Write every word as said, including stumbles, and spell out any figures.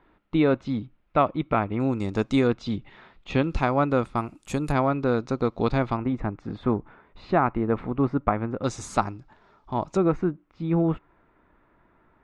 第二季到一百零五年的第二季，全台湾的房全台湾的这个国泰房地产指数下跌的幅度是 百分之二十三， 哦，这个是几乎